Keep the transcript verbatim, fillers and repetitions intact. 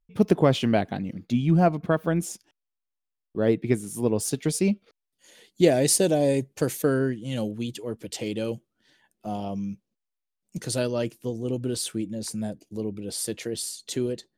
put the question back on you. Do you have a preference? Right? Because it's a little citrusy. Yeah, I said I prefer, you know, wheat or potato. Um, because I like the little bit of sweetness and that little bit of citrus to it.